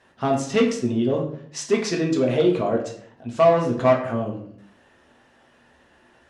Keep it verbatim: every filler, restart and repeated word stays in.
Hans takes the needle, sticks it into a hay cart, and follows the cart home.